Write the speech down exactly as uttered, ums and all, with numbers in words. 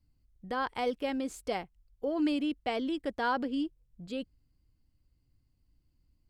the alchemist ऐ ओह् मेरी पैह्‌ली कताब ही जे